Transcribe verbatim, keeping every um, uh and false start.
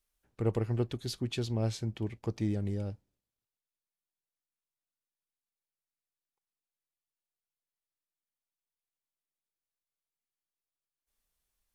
Pero, por ejemplo, tú que escuchas más en tu cotidianidad.